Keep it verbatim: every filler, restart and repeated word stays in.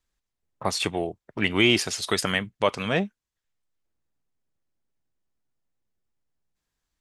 Faço tipo linguiça, essas coisas também bota no meio?